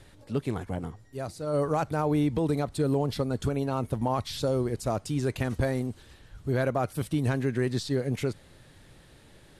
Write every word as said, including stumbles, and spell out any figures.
looking like right now? Yeah, so right now we're building up to a launch on the twenty-ninth of March. So it's our teaser campaign. We've had about fifteen hundred register your interest.